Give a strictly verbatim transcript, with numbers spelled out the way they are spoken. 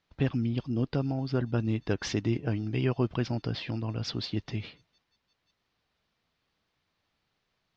permirent notamment aux Albanais d'accéder à une meilleure représentation dans la société.